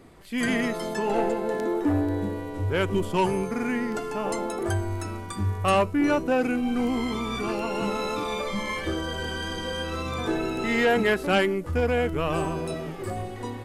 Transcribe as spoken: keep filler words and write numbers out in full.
De tu sonrisa había ternura y en esa entrega